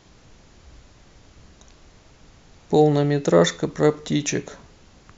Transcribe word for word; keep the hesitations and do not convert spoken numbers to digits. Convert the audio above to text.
полнометражка про птичек